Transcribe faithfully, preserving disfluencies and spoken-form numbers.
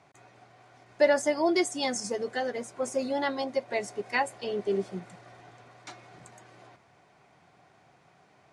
Pero según decían sus educadores, poseía una mente perspicaz e inteligente.